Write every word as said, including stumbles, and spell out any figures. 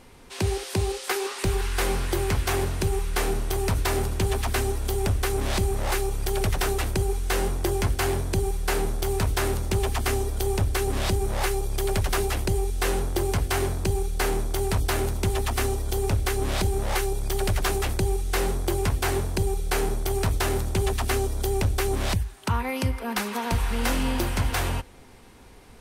Are you gonna love me?